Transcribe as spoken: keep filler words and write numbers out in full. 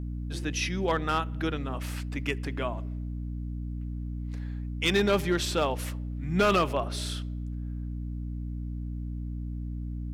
is that you are not good enough to get to God. In and of yourself, none of us